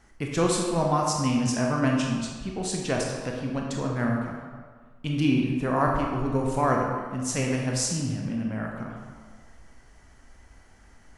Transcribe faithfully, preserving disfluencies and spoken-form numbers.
If Joseph Wilmot's name is ever mentioned, people suggest that he went to America. Indeed, there are people who go farther and say they have seen him in America.